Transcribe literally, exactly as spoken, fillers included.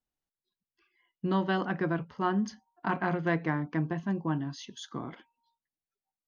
Nofel ar gyfer plant a'r arddegau gan Bethan Gwanas yw Sgôr.